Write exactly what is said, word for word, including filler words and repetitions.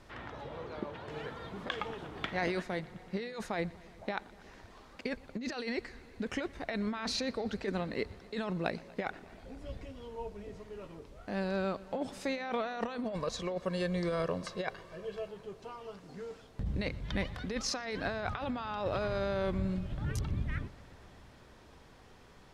Ja, heel fijn. Heel fijn. Ja. Niet alleen ik, de club, en maar zeker ook de kinderen enorm blij. Ja. Hoeveel kinderen lopen hier vanmiddag rond? Uh, ongeveer uh, ruim honderd lopen hier nu uh, rond. Ja. En is dat een totale jeugd? Nee, nee. Dit zijn uh, allemaal... Uh,